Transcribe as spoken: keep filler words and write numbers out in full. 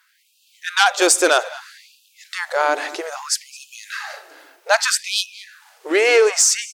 And not just in a, dear God, give me the Holy Spirit. Not just the really seek